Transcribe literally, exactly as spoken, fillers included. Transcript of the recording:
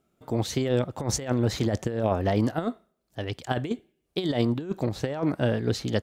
concerne l'oscillateur line un avec A B et line deux concerne euh, l'oscillateur